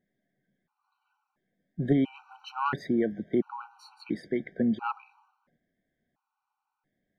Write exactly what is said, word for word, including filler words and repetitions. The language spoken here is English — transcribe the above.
The majority of the people in the city speak Punjabi.